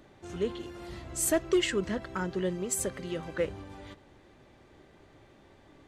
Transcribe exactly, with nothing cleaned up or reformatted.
फुले के सत्यशोधक आंदोलन में सक्रिय हो गए।